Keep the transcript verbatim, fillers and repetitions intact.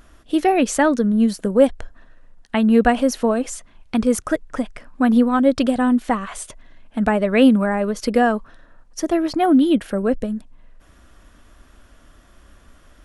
He very seldom used the whip. I knew by his voice and his click-click when he wanted to get on fast, and by the rein where I was to go, so there was no need for whipping.